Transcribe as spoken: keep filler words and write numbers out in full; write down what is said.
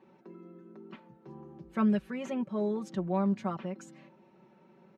From the freezing poles to warm tropics,